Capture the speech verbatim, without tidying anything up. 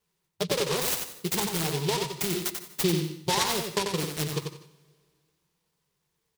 A bit of this, you're coming out a lot of food to buy a property and